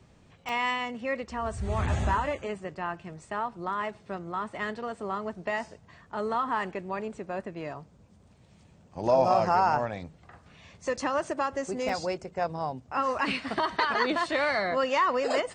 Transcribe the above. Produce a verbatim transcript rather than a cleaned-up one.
And here to tell us more about it is the dog himself, live from Los Angeles, along with Beth. Aloha, and good morning to both of you. Aloha, Aloha. Good morning. So tell us about this we news. We can't wait to come home. Oh, are you sure? Well, yeah, we missed